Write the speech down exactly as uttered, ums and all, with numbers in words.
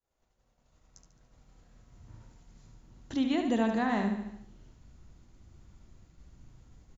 привет дорогая